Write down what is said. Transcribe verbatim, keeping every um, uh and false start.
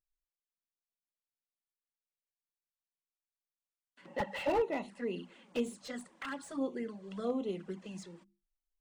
Now, paragraph three is just absolutely loaded with these